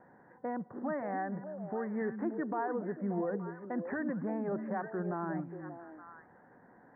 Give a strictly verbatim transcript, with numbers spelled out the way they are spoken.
and planned for years. Take your Bibles, if you would, and turn to Daniel chapter nine.